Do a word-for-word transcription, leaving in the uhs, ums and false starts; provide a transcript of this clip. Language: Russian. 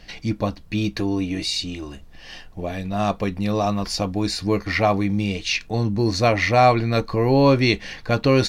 и подпитывал ее силы. Война подняла над собой свой ржавый меч. Он был зажавлен от крови, которая